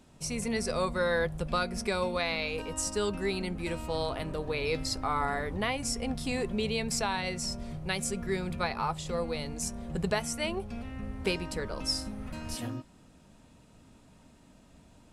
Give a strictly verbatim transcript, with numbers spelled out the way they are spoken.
Season is over, the bugs go away, it's still green and beautiful, and the waves are nice and cute, medium size, nicely groomed by offshore winds. But the best thing? Baby turtles.